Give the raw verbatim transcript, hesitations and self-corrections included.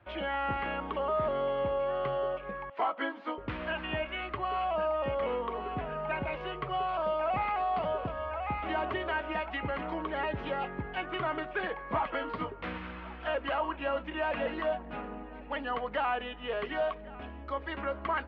Chambo, Fabinsu, Naniego, Tatashinko, Diatina, Diatima, Kumnaja, and Tinamese, Fabinsu, Ebia, Udia, Udia, when you got it, yeah, yeah, coffee blood man,